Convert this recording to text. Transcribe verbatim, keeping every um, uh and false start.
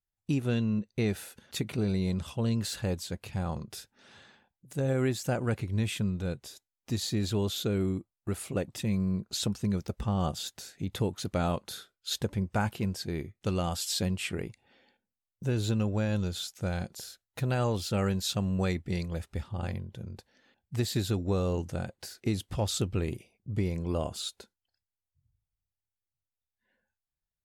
even if, particularly in Hollingshead's account, there is that recognition that this is also reflecting something of the past. He talks about stepping back into the last century. There's an awareness that canals are in some way being left behind, and this is a world that is possibly being lost.